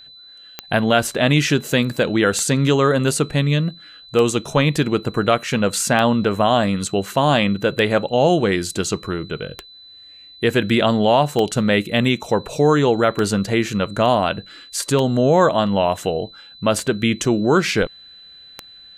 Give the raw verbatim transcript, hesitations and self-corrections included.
And lest any should think that we are singular in this opinion, those acquainted with the production of sound divines will find that they have always disapproved of it. If it be unlawful to make any corporeal representation of God, still more unlawful must it be to worship